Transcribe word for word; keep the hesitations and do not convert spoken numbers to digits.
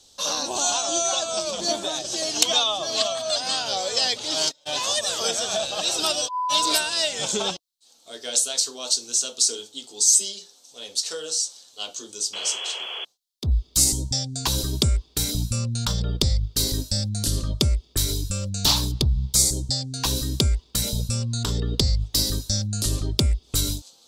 Alright guys, thanks for watching this episode of Equals C. My name's Curtis, and I approve this message.